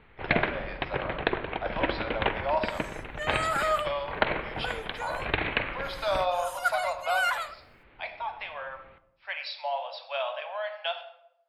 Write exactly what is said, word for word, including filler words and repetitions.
I hope so, that would be awesome. Thanks for the info, Eugene Toro. First, uh, let's talk about the balconies. I thought they were pretty small as well. They weren't enough.